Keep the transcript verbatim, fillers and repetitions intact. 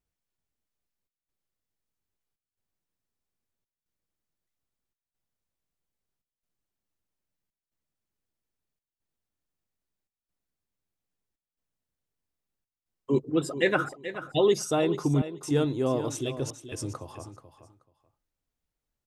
Du musst einfach ehrlich sein, kommunizieren, ja, was Leckeres essen kochen.